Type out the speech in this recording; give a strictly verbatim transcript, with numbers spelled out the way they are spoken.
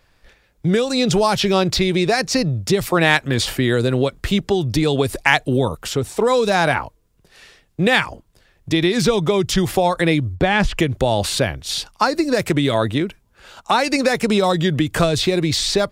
Millions watching on T V, that's a different atmosphere than what people deal with at work. So throw that out. Now, did Izzo go too far in a basketball sense? I think that could be argued. I think that could be argued because he had to be sep-